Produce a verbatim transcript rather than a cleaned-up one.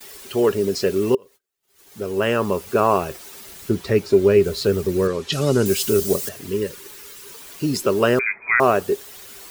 toward him and said, "Look, the Lamb of God who takes away the sin of the world." John understood what that meant. He's the Lamb of God that